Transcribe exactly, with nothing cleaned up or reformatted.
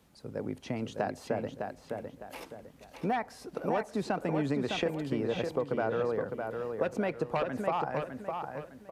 So that we've changed that setting. That setting. Next, Next, let's do something let's using do the something shift key that I spoke about earlier. Let's make Department five